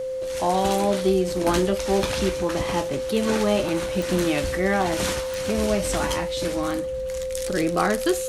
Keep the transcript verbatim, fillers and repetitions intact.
all these wonderful people that had the giveaway and picking your girl as giveaway. So I actually won three bars of